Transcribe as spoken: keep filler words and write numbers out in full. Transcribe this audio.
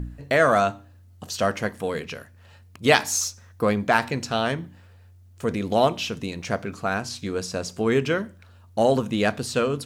era of Star Trek Voyager. Yes, going back in time for the launch of the Intrepid-class U S S Voyager, all of the episodes